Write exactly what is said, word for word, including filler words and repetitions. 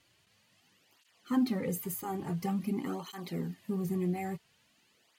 Hunter is the son of Duncan L. Hunter, who was an American